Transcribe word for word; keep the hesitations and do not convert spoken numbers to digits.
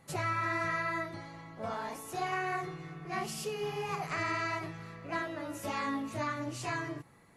山，我想那是爱，让梦想装上。